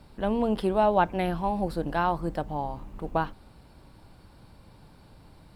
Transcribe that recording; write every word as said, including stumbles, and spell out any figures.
แล้วมึงคิดว่าวัดในห้องหกศูนย์เก้าคือจะพอถูกปะ